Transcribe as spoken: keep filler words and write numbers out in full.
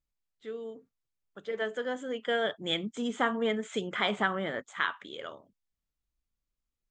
就我觉得这个是一个年纪上面、心态上面的差别咯。